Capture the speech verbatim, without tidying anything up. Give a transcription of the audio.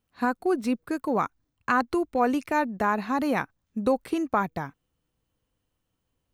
ᱦᱟᱠᱩ ᱡᱤᱵᱠᱟᱹ ᱠᱚᱣᱟᱜ ᱟᱹᱛᱩ ᱯᱚᱞᱤᱠᱟᱴ ᱫᱟᱨᱦᱟ ᱨᱮᱭᱟᱜ ᱫᱚᱠᱷᱤᱱ ᱯᱟᱦᱴᱟ।